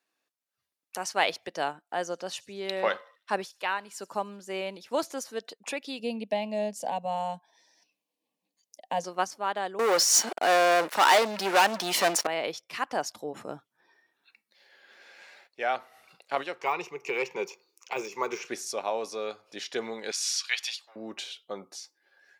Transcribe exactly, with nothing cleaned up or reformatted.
Das war echt bitter. Also das Spiel habe ich gar nicht so kommen sehen. Ich wusste, es wird tricky gegen die Bengals, aber also was war da los? Äh, vor allem die Run-Defense war ja echt Katastrophe. Ja, habe ich auch gar nicht mit gerechnet. Also ich meine, du spielst zu Hause, die Stimmung ist richtig gut und